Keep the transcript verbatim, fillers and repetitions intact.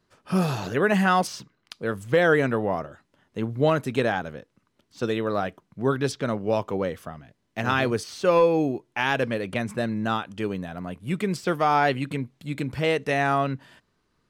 They were in a house. They were very underwater. They wanted to get out of it. So they were like, we're just going to walk away from it. And mm-hmm. I was so adamant against them not doing that. I'm like, you can survive. You can you can pay it down.